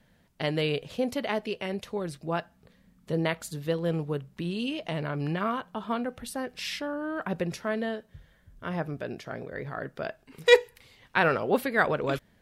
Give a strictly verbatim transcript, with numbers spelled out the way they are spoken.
And they hinted at the end towards what the next villain would be, and I'm not one hundred percent sure. I've been trying to... I haven't been trying very hard, but I don't know. We'll figure out what it was.